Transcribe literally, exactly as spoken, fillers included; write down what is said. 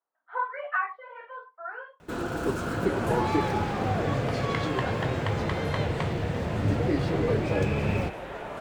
Hungry Action Hippo's fruit?